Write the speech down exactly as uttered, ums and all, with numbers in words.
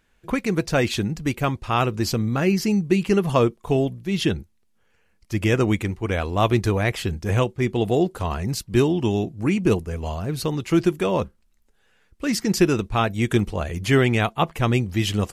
A quick invitation to become part of this amazing beacon of hope called Vision. Together we can put our love into action to help people of all kinds build or rebuild their lives on the truth of God. Please consider the part you can play during our upcoming Visionathon.